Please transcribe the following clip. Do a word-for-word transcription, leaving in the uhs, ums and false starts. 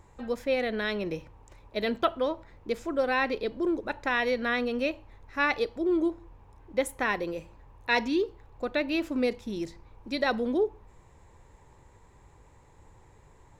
go feere nange nde eden toddo de fudorade e burgu battade nange nge ha e bungu destade nge adi ko tagi fu mercure dida bungu